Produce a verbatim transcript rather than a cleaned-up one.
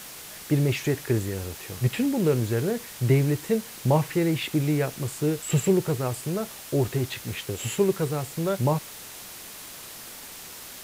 bir meşruiyet krizi yaratıyor. Bütün bunların üzerine devletin mafyayla işbirliği yapması Susurluk kazasında ortaya çıkmıştı. Susurluk kazasında mafya